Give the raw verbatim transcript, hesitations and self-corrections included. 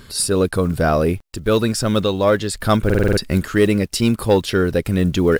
Silicon Valley to building some of the largest companies and creating a team culture that can endure